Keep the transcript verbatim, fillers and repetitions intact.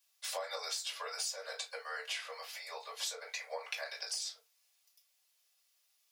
Finalists for the Senate emerge from a field of seventy-one candidates.